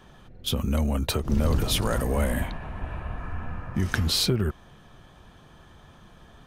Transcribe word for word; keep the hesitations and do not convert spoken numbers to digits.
so no one took notice right away. You considered